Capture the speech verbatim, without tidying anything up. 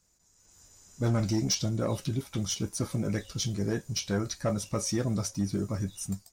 Wenn man Gegenstände auf die Lüftungsschlitze von elektrischen Geräten stellt, kann es passieren, dass diese überhitzen.